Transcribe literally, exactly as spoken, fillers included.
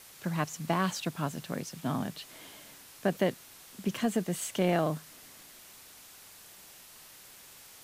perhaps vast repositories of knowledge, but that because of the scale,